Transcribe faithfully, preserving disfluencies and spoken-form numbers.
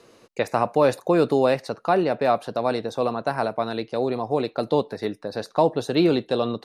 kes tahab poest koju tuua ehtsat kalja, peab seda valides olema tähelepanelik ja uurima hoolikalt tootesilte, sest kaupluse riiulitel on